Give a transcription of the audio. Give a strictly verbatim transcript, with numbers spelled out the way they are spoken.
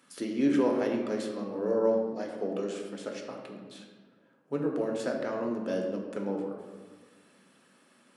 It's the usual hiding place among rural life holders for such documents. Winterbourne sat down on the bed and looked them over.